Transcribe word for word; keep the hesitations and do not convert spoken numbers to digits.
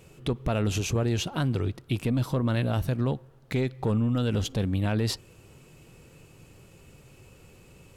para los usuarios Android, y qué mejor manera de hacerlo que con uno de los terminales